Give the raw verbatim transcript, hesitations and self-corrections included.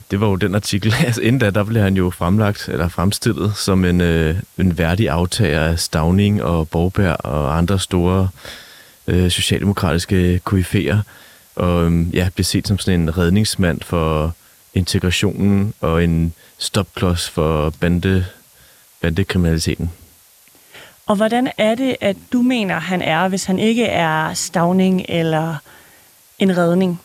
Det var jo den artikel. Altså, inden da, der blev han jo fremlagt, eller fremstillet som en, øh, en værdig aftager af Stauning og Borberg og andre store øh, socialdemokratiske koryfæer. Og øh, ja, blev set som sådan en redningsmand for integrationen og en stopklods for bande, bandekriminaliteten. Og hvordan er det, at du mener, han er, hvis han ikke er Stauning eller en redning?